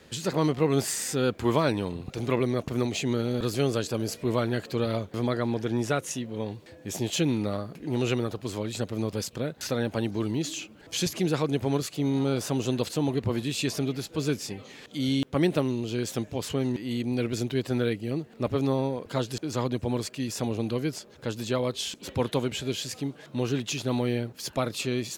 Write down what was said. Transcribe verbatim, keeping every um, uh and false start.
W Życach mamy problem z pływalnią. Ten problem na pewno musimy rozwiązać. Tam jest pływalnia, która wymaga modernizacji, bo jest nieczynna. Nie możemy na to pozwolić, na pewno wesprę. Starania pani burmistrz. Wszystkim zachodniopomorskim samorządowcom mogę powiedzieć, jestem do dyspozycji. I pamiętam, że jestem posłem i reprezentuję ten region. Na pewno każdy zachodniopomorski samorządowiec, każdy działacz sportowy przede wszystkim może liczyć na moje wsparcie